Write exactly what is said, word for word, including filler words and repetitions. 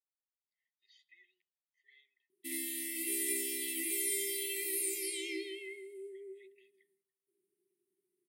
The steel-framed